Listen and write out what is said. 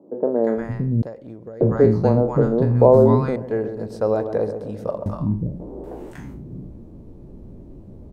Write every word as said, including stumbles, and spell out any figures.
recommend that you right-click one of the new following filters and select as default.